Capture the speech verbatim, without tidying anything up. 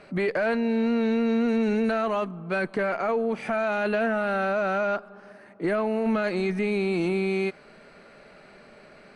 بأن ربك أوحى لها يومئذ